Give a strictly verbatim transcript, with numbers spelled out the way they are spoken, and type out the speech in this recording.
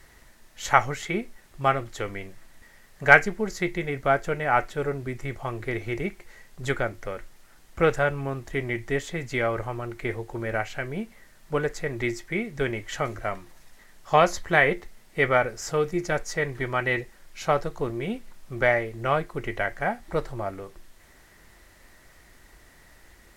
সাহসী মানবজমিন। গাজীপুর সিটি নির্বাচনে আচরণবিধি ভঙ্গের হিড়িক যুগান্তর। প্রধানমন্ত্রীর নির্দেশে জিয়াউর রহমানকে হুকুমের আসামি বলেছেন রিজভী দৈনিক সংগ্রাম। হজ ফ্লাইট এবার সৌদি যাচ্ছেন বিমানের শতকর্মী, ব্যয় নয় কোটি টাকা। প্রথম আলো।